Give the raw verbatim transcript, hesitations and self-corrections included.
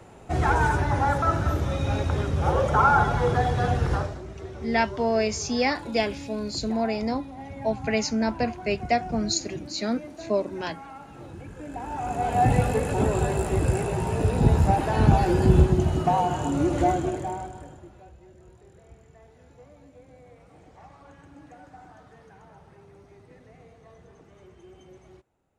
La poesía de Alfonso Moreno ofrece una perfecta construcción formal.